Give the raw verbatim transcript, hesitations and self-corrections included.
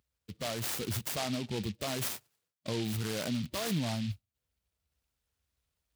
details, ze staan ook wel details over uh, en een timeline.